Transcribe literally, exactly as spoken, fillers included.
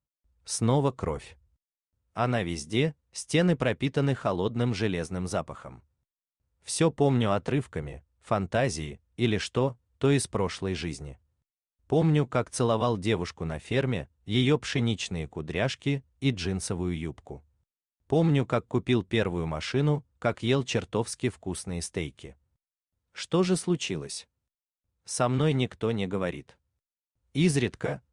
Снова кровь. Она везде, стены пропитаны холодным железным запахом. Все помню отрывками, фантазии, или что, то из прошлой жизни. Помню, как целовал девушку на ферме, ее пшеничные кудряшки и джинсовую юбку. Помню, как купил первую машину, как ел чертовски вкусные стейки. Что же случилось? Со мной никто не говорит. Изредка,